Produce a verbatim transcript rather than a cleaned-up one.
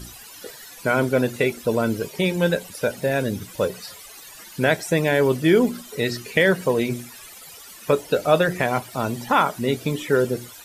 Now I'm going to take the lens that came with it and set that into place. Next thing I will do is carefully put the other half on top, making sure that